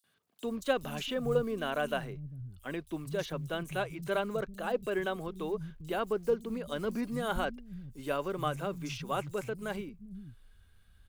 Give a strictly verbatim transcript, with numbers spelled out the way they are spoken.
तुमच्या भाषेमुळं मी नाराज आहे आणि तुमच्या शब्दांचा इतरांवर काय परिणाम होतो त्याबद्दल तुम्ही अनभिज्ञ आहात यावर माझा विश्वास बसत नाही.